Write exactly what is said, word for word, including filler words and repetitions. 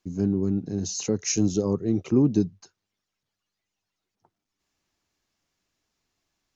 even when instructions are included.